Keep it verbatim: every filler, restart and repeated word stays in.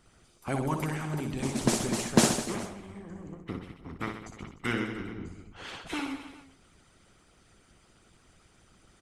I wonder how many days we've been trapped out here.